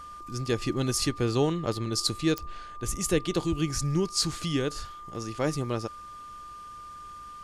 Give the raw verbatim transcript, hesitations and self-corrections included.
Wir sind ja vier, man ist vier Personen, also man ist zu viert. Das Easter Egg geht doch übrigens nur zu viert. Also ich weiß nicht, ob man das...